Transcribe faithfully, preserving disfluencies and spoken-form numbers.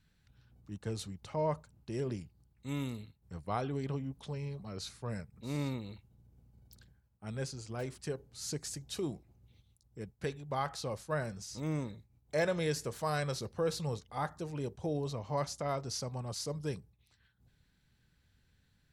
because we talk daily. Mm. Evaluate who you claim as friends. Mm. And this is life tip sixty-two. It piggybacks our friends. Mm. Enemy is defined as a person who is actively opposed or hostile to someone or something.